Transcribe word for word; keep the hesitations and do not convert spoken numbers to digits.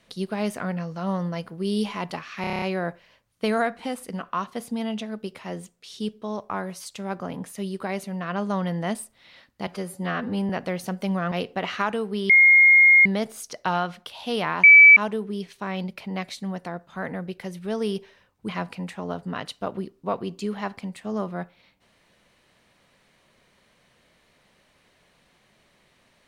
you guys aren't alone. Like, we had to hire therapists and an office manager because people are struggling. So you guys are not alone in this. That does not mean that there's something wrong, right? But how do we, in the midst of chaos, how do we find connection with our partner? Because really, we have control of much, but we what we do have control over